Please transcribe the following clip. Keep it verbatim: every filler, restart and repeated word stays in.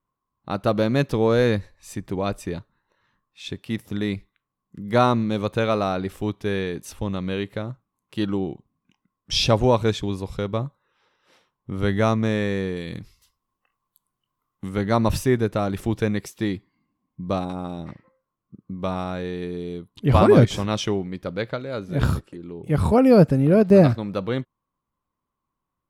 אתה באמת רואה סיטואציה שכית לי גם מוותר על האליפות צפון אמריקה, כאילו שבוע אחרי שהוא זוכה בה, וגם וגם מפסיד את האליפות אן אקס טי בפעם הראשונה שהוא מתאבק עליה, זה כאילו... יכול להיות, אני לא יודע. אנחנו מדברים...